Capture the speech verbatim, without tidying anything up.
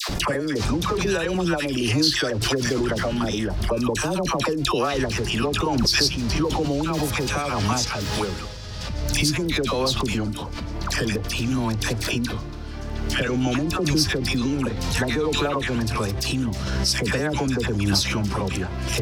Nunca olvidaremos la negligencia después del huracán María, cuando cada papel toalla que tiró Trump se sintió como una bofetada más al pueblo. Dicen que todo es su tiempo, que el destino está escrito. Pero en momentos de incertidumbre ya quedó claro que nuestro destino se pega con determinación propia.